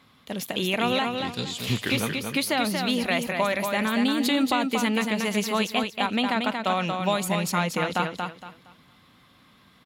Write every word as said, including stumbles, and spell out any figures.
Tervetuloa Iirolle. Kyse, kyse on siis vihreistä koirista ja nämä on niin sympaattisen näköisiä. Siis voi että, menkää katsomaan Voisen saitilta